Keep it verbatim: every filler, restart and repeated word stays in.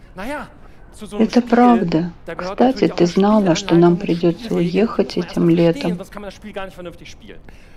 Это правда. Кстати, ты знала, что нам придется уехать этим летом?